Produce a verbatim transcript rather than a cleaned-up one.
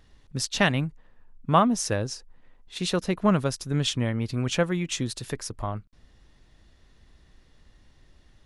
Miss Channing, Mamma says she shall take one of us to the missionary meeting, whichever you choose to fix upon.